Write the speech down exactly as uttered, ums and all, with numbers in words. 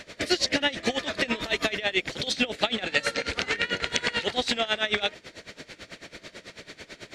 打つしかない高得点の大会であり、今年のファイナルです。今年の穴井は